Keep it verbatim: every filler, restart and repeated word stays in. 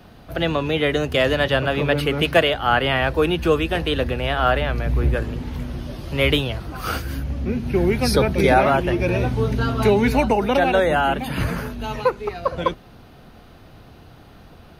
अपने mummy daddy को कह देना चाहना भी मैं छेती घरे आ रहा है, कोई नहीं चौबी घंटे लगने हैं, आ रहा मैं, कोई गल नहीं, नेड़े ही है। चौबीस घंटे क्या बात है, चौबीस सौ डॉलर। चलो यार